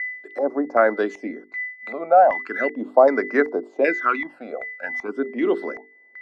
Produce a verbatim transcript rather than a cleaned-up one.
every time they see it. Blue Nile can help you find the gift that says how you feel and says it beautifully.